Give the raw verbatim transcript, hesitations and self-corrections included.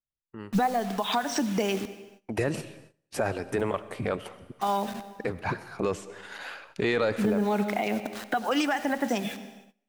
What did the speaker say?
مم. بلد بحرف الدال. دال. سهلة، الدنمارك. يلا اه ابلع خلاص. ايه رأيك في اللعبة؟ دنمارك ايوه. طب قولي بقى ثلاثة تاني.